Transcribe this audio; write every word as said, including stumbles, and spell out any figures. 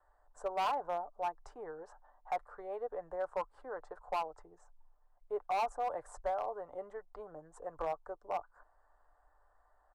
Saliva, like tears, had creative and therefore curative qualities. It also expelled and injured demons and brought good luck.